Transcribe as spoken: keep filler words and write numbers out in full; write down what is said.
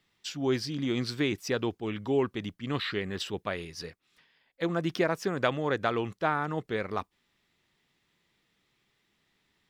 suo esilio in Svezia dopo il golpe di Pinochet nel suo paese. È una dichiarazione d'amore da lontano per la